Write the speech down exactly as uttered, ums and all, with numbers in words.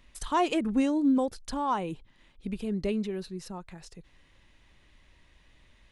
Tie it will not tie. He became dangerously sarcastic.